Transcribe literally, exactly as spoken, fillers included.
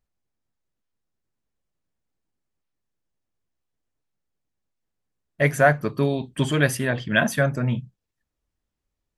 Exacto, ¿tú, tú sueles ir al gimnasio, Anthony?